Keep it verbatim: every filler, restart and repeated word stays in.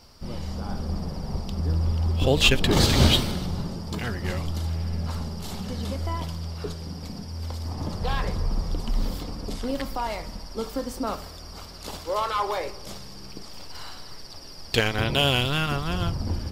Hold shift to extinguish. There we go. Did you get that? Got it. We have a fire. Look for the smoke. We're on our way. Da-na-na-na-na-na.